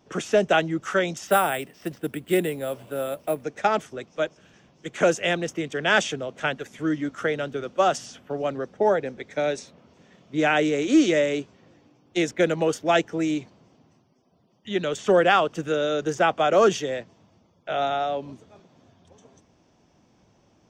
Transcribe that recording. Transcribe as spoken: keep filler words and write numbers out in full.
percent on Ukraine's side since the beginning of the of the conflict, but because Amnesty International kind of threw Ukraine under the bus for one report, and because the I A E A is going to most likely, you know, sort out the the Zaporozhye um,